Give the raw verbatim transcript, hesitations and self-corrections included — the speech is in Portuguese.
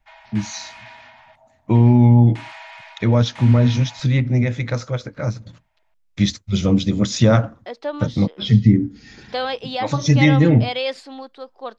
Isso. O, eu acho que o mais justo seria que ninguém ficasse com esta casa, visto que nos vamos divorciar, Então, portanto mas não faz sentido. então, e Não faz achas que sentido era, nenhum. era esse o mútuo acordo